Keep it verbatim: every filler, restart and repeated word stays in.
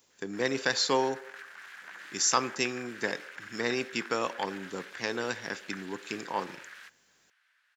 The manifesto is something that many people on the panel have been working on.